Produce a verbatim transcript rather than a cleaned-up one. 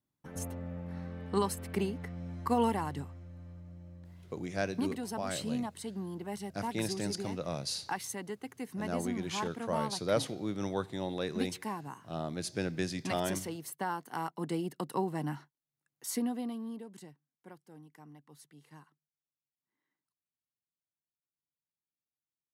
Lost Creek, Colorado. Někdo zabuší na přední dveře tak zuřivě, až se detektiv Madison Harperová vyčkává. Nechce se jí vstát a odejít od Owena. Synovi není dobře, proto nikam nepospíchá.